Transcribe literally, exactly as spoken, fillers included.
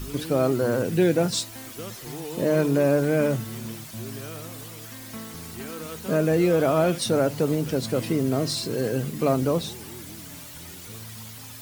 som ska dödas eller eller göra allt så att de inte ska finnas bland oss.